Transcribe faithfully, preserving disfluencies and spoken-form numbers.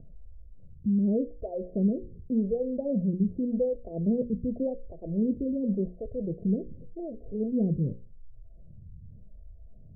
Mike টাইছনে Evander হোলিফিল্ডৰ কাণৰ এটুকুৰা কামুৰি পেলোৱা দৃশ্যটো দেখিলে মোৰ ঘিণ লাগে।